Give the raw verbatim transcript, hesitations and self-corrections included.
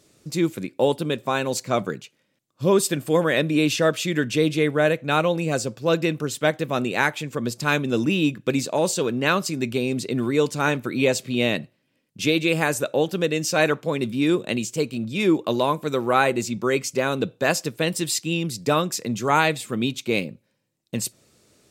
Two for the ultimate finals coverage. Host and former N B A sharpshooter J J Redick not only has a plugged-in perspective on the action from his time in the league, but he's also announcing the games in real time for E S P N. J J has the ultimate insider point of view, and he's taking you along for the ride as he breaks down the best defensive schemes, dunks, and drives from each game. And